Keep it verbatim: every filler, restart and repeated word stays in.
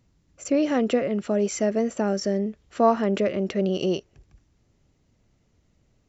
three hundred and forty seven thousand four hundred and twenty eight